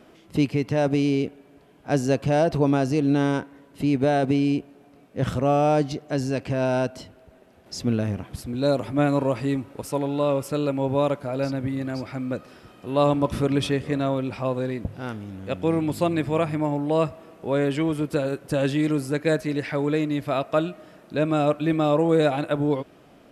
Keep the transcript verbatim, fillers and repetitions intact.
في كتاب الزكاة، وما زلنا في باب إخراج الزكاة. بسم الله الرحمن بسم الله الرحمن الرحيم، وصلى الله وسلم وبارك على نبينا محمد. اللهم اغفر لشيخنا وللحاضرين. آمين. يقول المصنف رحمه الله: ويجوز تعجيل الزكاة لحولين فأقل لما لما روي عن أبو